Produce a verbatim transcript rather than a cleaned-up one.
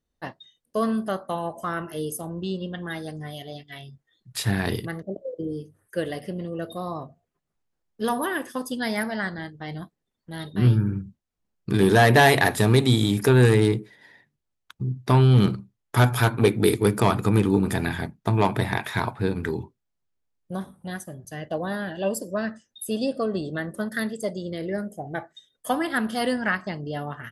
แบบต้นตอตอความไอ้ซอมบี้นี่มันมายังไงอะไรยังไงใช่มันก็เลยเกิดอะไรขึ้นไม่รู้แล้วก็เราว่าเขาทิ้งระยะเวลานานไปเนาะนานไปอืมหรือรายได้อาจจะไม่ดีก็เลยต้องพักพักเบรกเบรกไว้ก่อนก็ไม่รู้เหมือนกันนะครับต้องลองไปหาข่าวเพิ่มดูเนาะน่าสนใจแต่ว่าเรารู้สึกว่าซีรีส์เกาหลีมันค่อนข้างที่จะดีในเรื่องของแบบเขาไม่ทำแค่เรื่องรักอย่างเดียวอะค่ะ